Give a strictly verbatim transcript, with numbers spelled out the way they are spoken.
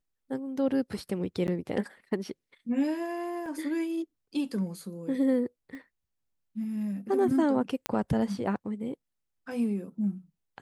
何度ループしてもいけるみたいな感じ。えー、それいい、いいと思う、すごい。えー、でも花さんはなんか、結構新しい、あ、ごめんね。あ、いいよいいよ。うん。